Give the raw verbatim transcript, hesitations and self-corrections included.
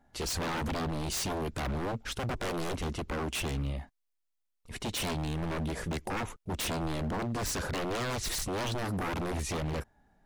свое время и силы тому, чтобы понять эти поучения. В течение многих веков учение Будды сохранялось в снежных горных землях.